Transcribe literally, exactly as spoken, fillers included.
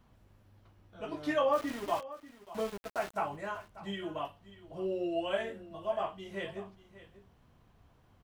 แล้วมึงคิดเอาว่าอยู่แบบมึงแต่เสาเนี้ยอยู่แบบโอ้ยมันก็แบบมีเหตุที่